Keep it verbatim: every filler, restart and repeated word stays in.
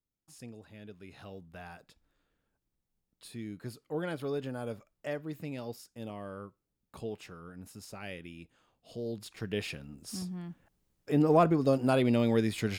single-handedly held that to, because organized religion, out of everything else in our culture and society, holds traditions. Mm-hmm. And a lot of people don't, not even knowing where these tra-